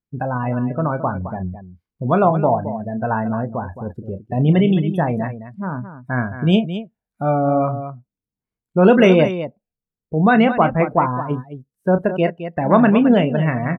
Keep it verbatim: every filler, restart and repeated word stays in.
อันตรายมันก็น้อยกว่าเหมือนกันผมว่าลองบอร์ดเนี่ยอันตรายน้อยกว่าเซิร์ฟสเก็ตแต่อันนี้ไม่ได้มีวิจัยนะอ่าทีนี้เอ่อโรลเลอร์เบลดผมว่าเนี้ยปลอดภัยกว่าไอ้เซิร์ฟสเก็ตแต่ว่ามันไม่เหนื่อยปัญหา